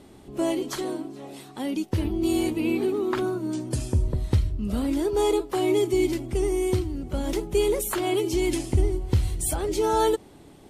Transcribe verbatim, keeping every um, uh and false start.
அடிக்கண்ணீர் விழுமா வளமர பழுதிருக்கு பரத்தில செறிஞ்சிருக்கு சாஞ்சாலும்